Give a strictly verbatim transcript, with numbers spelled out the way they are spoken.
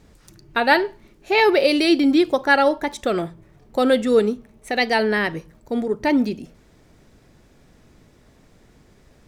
aɗan hewɓe e leydi ndi ko karaw kactono kono joni Sénégal naaɓe ko mburu tan jiɗi